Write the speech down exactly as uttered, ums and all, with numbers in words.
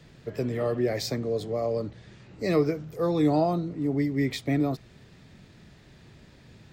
but then the R B I single as well. And, you know, the, early on, you know, we, we expanded on